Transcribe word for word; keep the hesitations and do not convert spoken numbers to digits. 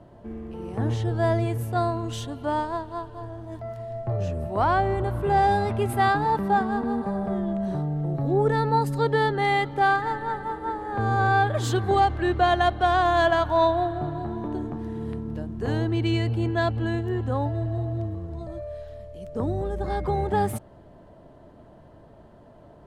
Et un chevalier sans cheval, je vois une fleur qui s'affale au roue d'un monstre de métal. Je vois plus bas là-bas la ronde d'un demi-dieu qui n'a plus d'ombre et dont le dragon d'acier